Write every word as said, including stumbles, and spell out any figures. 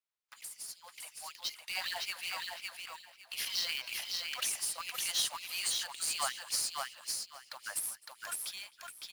Por si só o tremor de terra reverberou. Ifigênia, por si só, por si só, vista dos olhos. Por quê? Por quê?